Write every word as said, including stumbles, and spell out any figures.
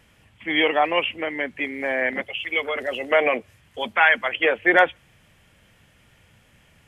Τη διοργανώσουμε με, την, με το Σύλλογο Εργαζομένων ΟΤΑ Επαρχίας Θήρας.